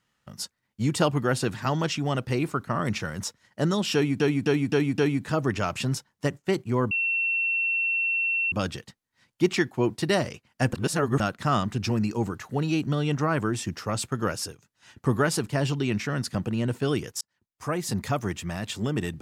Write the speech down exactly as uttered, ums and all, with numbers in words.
You tell Progressive how much you want to pay for car insurance, and they'll show you, show you, show you, show you, show you coverage options that fit your budget. Get your quote today at progressive dot com to join the over twenty-eight million drivers who trust Progressive. Progressive Casualty Insurance Company and Affiliates. Price and coverage match limited by